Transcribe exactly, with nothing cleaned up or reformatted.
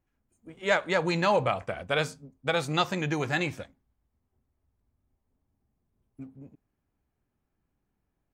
Yeah, yeah, we know about that. That has, that has nothing to do with anything.